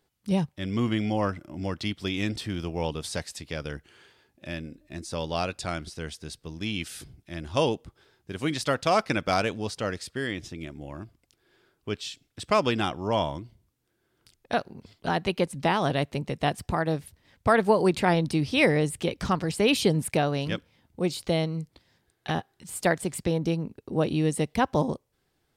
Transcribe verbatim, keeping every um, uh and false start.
Yeah. And moving more more deeply into the world of sex together. And and so a lot of times there's this belief and hope that if we can just start talking about it, we'll start experiencing it more, which is probably not wrong. Oh, I think it's valid. I think that that's part of part of what we try and do here is get conversations going, yep. which then uh, starts expanding what you as a couple